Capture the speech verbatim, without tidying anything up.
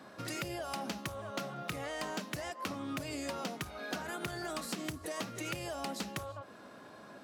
Tío, quédate conmigo para amarnos sin testigos.